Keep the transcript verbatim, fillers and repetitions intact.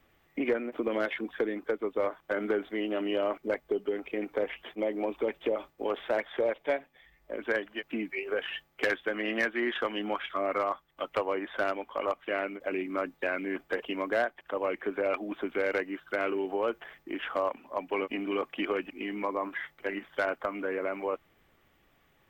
Igen, tudomásunk szerint ez az a rendezvény, ami a legtöbb önkéntest megmozgatja országszerte. Ez egy tíz éves kezdeményezés, ami mostanra a tavalyi számok alapján elég nagyján nőtte ki magát. Tavaly közel húszezer regisztráló volt, és ha abból indulok ki, hogy én magam regisztráltam, de jelen volt